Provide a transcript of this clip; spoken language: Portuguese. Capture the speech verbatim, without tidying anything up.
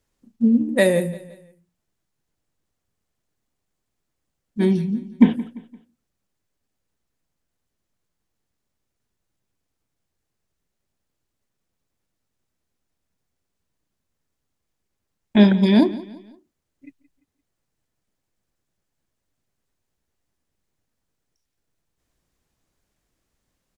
É. Uhum. Uhum.